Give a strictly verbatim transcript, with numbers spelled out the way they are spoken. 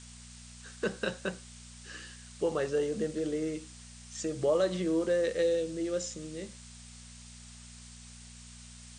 Pô, mas aí o Dembélé ser bola de ouro é, é meio assim, né?